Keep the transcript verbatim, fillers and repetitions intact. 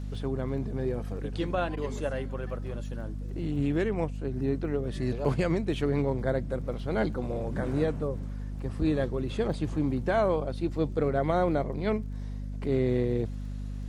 seguramente mediados de febrero. ¿Y quién va a negociar ahí por el Partido Nacional? Y veremos, el directorio lo va a decidir. Obviamente yo vengo en carácter personal, como candidato que fui de la coalición, así fui invitado, así fue programada una reunión que